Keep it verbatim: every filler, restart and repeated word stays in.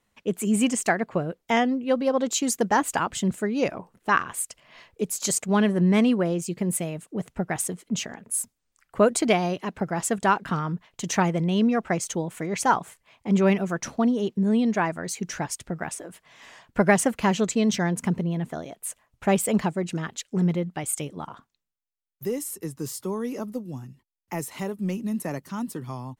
It's easy to start a quote, and you'll be able to choose the best option for you fast. It's just one of the many ways you can save with Progressive Insurance. Quote today at progressive dot com to try the Name Your Price tool for yourself and join over twenty-eight million drivers who trust Progressive. Progressive Casualty Insurance Company and Affiliates. Price and coverage match limited by state law. This is the story of the one. As head of maintenance at a concert hall,